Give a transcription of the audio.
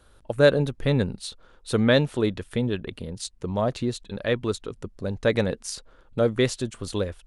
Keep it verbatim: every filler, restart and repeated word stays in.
of that independence so manfully defended against the mightiest and ablest of the Plantagenets, no vestige was left.